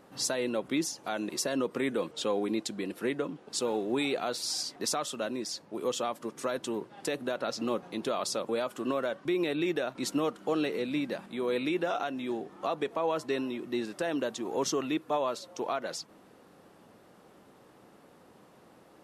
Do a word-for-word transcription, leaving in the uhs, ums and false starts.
say no peace and say no freedom. So we need to be in freedom. So we as the South Sudanese, we also have to try to take that as note into ourselves. We have to know that being a leader is not only a leader. You're a leader and you have the powers, then you, there's a time that you also leave powers to others.